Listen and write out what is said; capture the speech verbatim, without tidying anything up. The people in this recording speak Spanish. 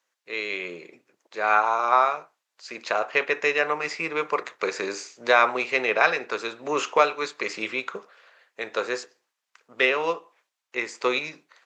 Eh, ya, si ChatGPT ya no me sirve porque pues es ya muy general, entonces busco algo específico. Entonces veo, estoy